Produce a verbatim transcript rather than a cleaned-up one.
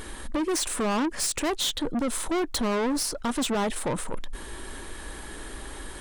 Biggest Frog stretched the four toes of his right forefoot.